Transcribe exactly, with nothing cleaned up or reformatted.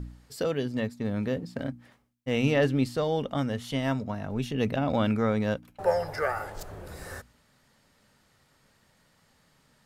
Soda's next to him, guys. Uh, hey, he has me sold on the ShamWow. We should have got one growing up. Bone dry.